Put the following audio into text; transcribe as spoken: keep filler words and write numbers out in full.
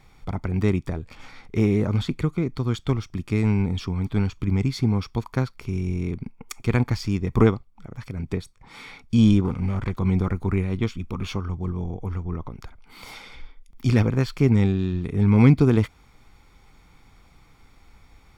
para aprender y tal. Eh, aún así, creo que todo esto lo expliqué en, en su momento en los primerísimos podcasts que, que eran casi de prueba, la verdad es que eran test, y bueno, no os recomiendo recurrir a ellos y por eso os lo vuelvo, os lo vuelvo a contar. Y la verdad es que en el, en el momento del